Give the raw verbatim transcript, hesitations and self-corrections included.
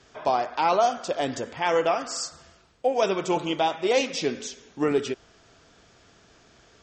by Allah to enter paradise, or whether we're talking about the ancient religion.